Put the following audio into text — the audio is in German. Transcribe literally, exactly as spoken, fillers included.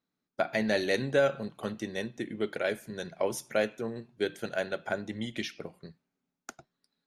Bei einer länder- und kontinenteübergreifenden Ausbreitung wird von einer Pandemie gesprochen.